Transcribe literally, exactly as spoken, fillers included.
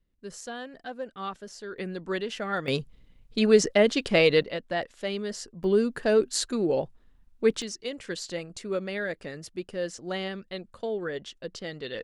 The son of an officer in the British Army, he was educated at that famous Blue Coat School, which is interesting to Americans because Lamb and Coleridge attended it.